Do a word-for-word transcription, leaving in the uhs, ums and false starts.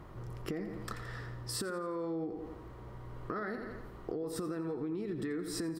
Okay, so all right. Also, then what we need to do, since